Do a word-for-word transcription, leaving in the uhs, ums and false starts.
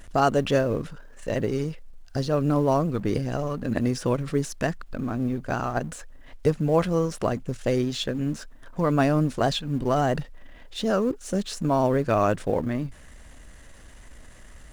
"Father Jove," said he, "I shall no longer be held in any sort of respect among you gods, if mortals like the Phaeacians, who are my own flesh and blood, show such small regard for me."